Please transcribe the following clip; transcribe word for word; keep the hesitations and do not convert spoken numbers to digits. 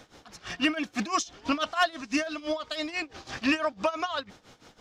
اللي ما نفذوش المطالب ديال المواطنين اللي ربما